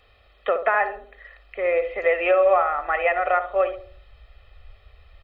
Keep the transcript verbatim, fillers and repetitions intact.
total que se le dio a Mariano Rajoy